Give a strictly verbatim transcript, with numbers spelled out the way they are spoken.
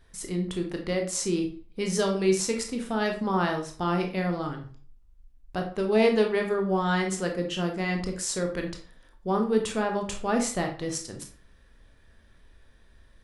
into the Dead Sea is only sixty-five miles by airline. But the way the river winds like a gigantic serpent, one would travel twice that distance.